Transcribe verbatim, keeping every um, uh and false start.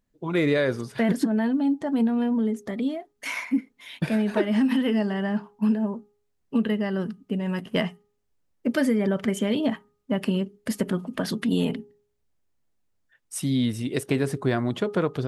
Una idea de esos. Personalmente a mí no me molestaría que mi pareja me regalara una, un regalo lleno de maquillaje. Y pues ella lo apreciaría, ya que pues te preocupa su piel. Sí, sí, es que ella se cuida mucho, pero pues